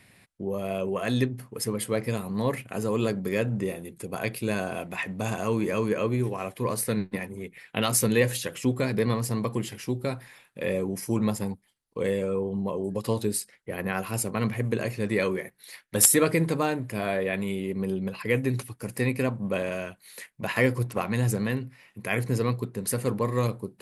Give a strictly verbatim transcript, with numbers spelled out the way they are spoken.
و- واقلب واسيبها شويه كده على النار. عايز اقول لك بجد يعني بتبقى اكله بحبها قوي قوي قوي. وعلى طول اصلا يعني انا اصلا ليا في الشكشوكه، دايما مثلا باكل شكشوكه آه، وفول مثلا و- وم- وبطاطس، يعني على حسب. انا بحب الاكله دي قوي يعني. بس سيبك انت بقى، انت يعني من من الحاجات دي انت فكرتني كده ب- بحاجه كنت بعملها زمان. انت عارفني زمان كنت مسافر بره، كنت